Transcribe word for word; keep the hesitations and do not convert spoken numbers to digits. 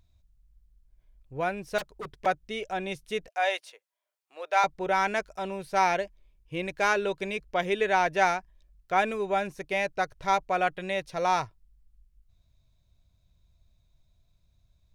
वंशक उत्पत्ति अनिश्चित अछि, मुदा पुराणक अनुसार हिनका लोकनिक पहिल राजा कण्व वंशकेँ तख्ता पलटने छलाह।